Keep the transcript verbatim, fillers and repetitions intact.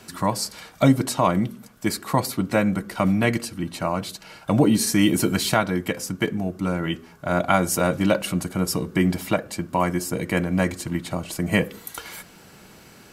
cross. Over time, this cross would then become negatively charged, and what you see is that the shadow gets a bit more blurry uh, as uh, the electrons are kind of sort of being deflected by this, uh, again, a negatively charged thing here.